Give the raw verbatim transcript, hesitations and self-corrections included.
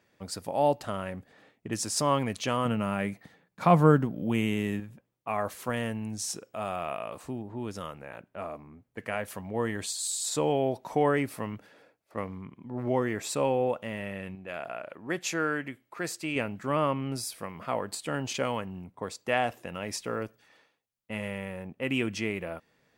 songs of all time. It is a song that John and I covered with our friends, uh, who who was on that? Um, the guy from Warrior Soul, Corey from from Warrior Soul, and uh, Richard Christie on drums from Howard Stern Show, and of course Death and Iced Earth, and Eddie Ojeda.